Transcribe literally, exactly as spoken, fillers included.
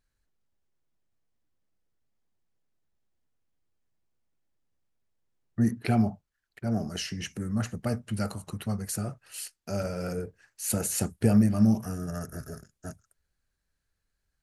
Oui, clairement. Clairement, moi je, suis- je peux, moi, je peux pas être plus d'accord que toi avec ça. Euh, ça, ça permet vraiment un,